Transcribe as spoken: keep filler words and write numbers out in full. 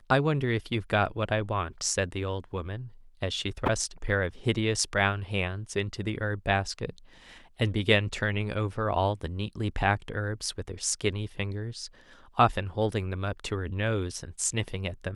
"I wonder if you've got what I want," said the old woman, as she thrust a pair of hideous brown hands into the herb basket and began turning over all the neatly packed herbs with her skinny fingers, often holding them up to her nose and sniffing at them.